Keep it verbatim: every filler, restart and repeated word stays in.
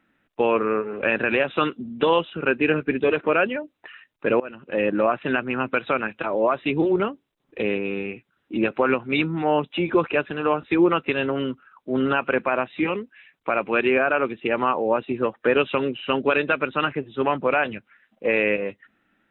por en realidad son dos retiros espirituales por año, pero bueno, eh, lo hacen las mismas personas. Está Oasis uno, eh, y después los mismos chicos que hacen el Oasis uno tienen un, una preparación para poder llegar a lo que se llama Oasis dos, pero son son cuarenta personas que se suman por año. Eh,